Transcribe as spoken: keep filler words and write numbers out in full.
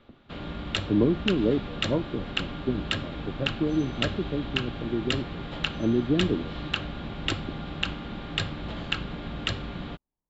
Emotional labor also affects women by perpetuating occupational segregation and the gender role.